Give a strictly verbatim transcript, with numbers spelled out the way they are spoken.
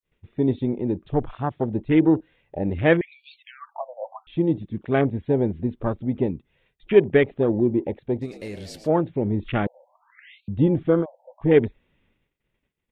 finishing in the top half of the table and having an opportunity to climb to seventh this past weekend. Stuart Baxter will be expecting a response from his charge. Dean Firmin